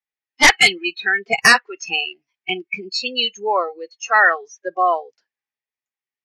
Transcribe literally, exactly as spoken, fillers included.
Pepin returned to Aquitaine and continued war with Charles the Bald.